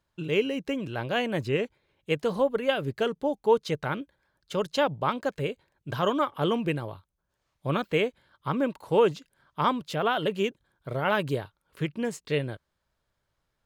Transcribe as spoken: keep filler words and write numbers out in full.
ᱞᱟᱹᱭ ᱞᱟᱹᱭᱛᱮᱧ ᱞᱟᱸᱜᱟ ᱮᱱᱟ ᱡᱮ ᱮᱛᱚᱦᱚᱵ ᱨᱮᱭᱟᱜ ᱵᱤᱠᱚᱞᱯᱚ ᱠᱚ ᱪᱮᱛᱟᱱ ᱪᱚᱨᱪᱟ ᱵᱟᱝ ᱠᱟᱛᱮ ᱫᱷᱟᱨᱚᱱᱟ ᱟᱞᱚᱢ ᱵᱮᱱᱟᱣᱟ, ᱚᱱᱟᱛᱮ ᱟᱢᱮᱢ ᱠᱷᱚᱡ ᱟᱢ ᱪᱟᱞᱟᱜ ᱞᱟᱹᱜᱤᱫ ᱨᱟᱲᱟ ᱜᱮᱭᱟ ᱾ (Fitness trainer)